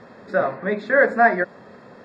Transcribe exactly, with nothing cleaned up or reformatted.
So make sure it's not your